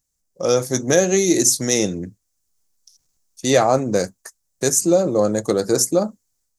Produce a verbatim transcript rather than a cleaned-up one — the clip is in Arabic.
أنا في دماغي اسمين. في عندك تسلا اللي هو نيكولا تسلا،